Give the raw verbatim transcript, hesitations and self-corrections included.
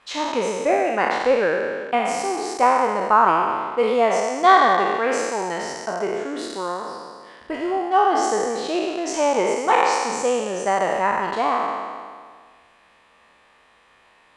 Chuck is very much bigger and so stout in the body that he has none of the gracefulness of the true squirrels, but you will notice that the shape of his head is much the same as that of Happy Jack.